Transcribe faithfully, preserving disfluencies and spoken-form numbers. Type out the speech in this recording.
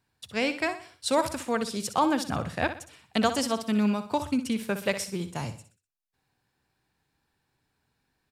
Spreken zorgt ervoor dat je iets anders nodig hebt. En dat is wat we noemen cognitieve flexibiliteit.